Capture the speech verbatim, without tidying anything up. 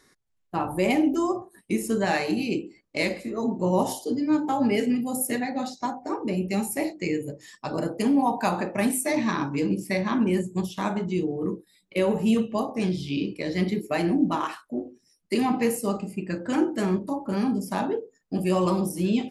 Tá vendo? Isso daí é que eu gosto de Natal mesmo e você vai gostar também, tenho certeza. Agora, tem um local que é para encerrar, viu? Encerrar mesmo com chave de ouro. É o Rio Potengi, que a gente vai num barco. Tem uma pessoa que fica cantando, tocando, sabe? Um violãozinho.